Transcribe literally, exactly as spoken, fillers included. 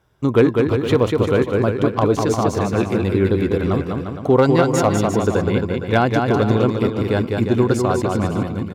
ഭക്ഷ്യവസ്തുക്കൾ, മറ്റു അവശ്യ സാധനങ്ങൾ എന്നിവയുടെ വിതരണം കുറഞ്ഞ സമയം കൊണ്ട് തന്നെ രാജ്യത്തുടനീളം എത്തിക്കാൻ ഇതിലൂടെ സാധിക്കുമെന്നും